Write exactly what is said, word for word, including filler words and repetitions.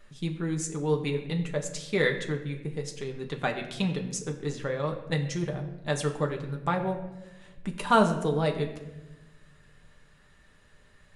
Hebrews, it will be of interest here to review the history of the divided kingdoms of Israel and Judah as recorded in the Bible, because of the light it